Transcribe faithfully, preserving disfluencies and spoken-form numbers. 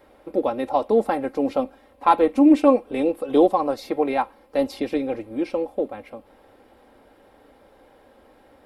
不管那套都翻译着终生，他被终生流流放到西伯利亚，但其实应该是余生后半生。